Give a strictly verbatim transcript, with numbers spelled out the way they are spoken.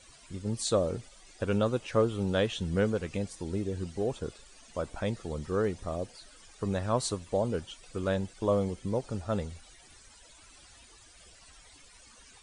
Even so, had another chosen nation murmured against the leader who brought it, by painful and dreary paths, from the house of bondage to the land flowing with milk and honey,